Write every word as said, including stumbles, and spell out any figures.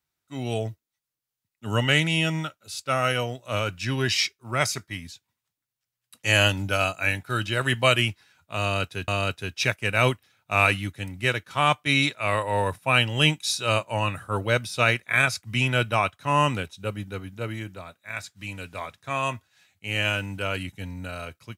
school Romanian-style uh, Jewish recipes. And uh, I encourage everybody uh, to uh, to check it out. Uh, you can get a copy or, or find links uh, on her website, ask bina dot com. That's w w w dot ask bina dot com. And uh, you can uh, click